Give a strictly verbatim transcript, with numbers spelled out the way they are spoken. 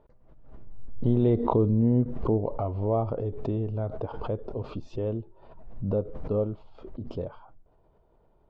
Il est connu pour avoir été l'interprète officiel d'Adolf Hitler.